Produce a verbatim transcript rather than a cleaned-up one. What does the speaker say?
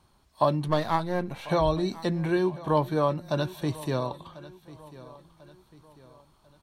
Ond mae angen rheoli unrhyw brofion yn effeithiol.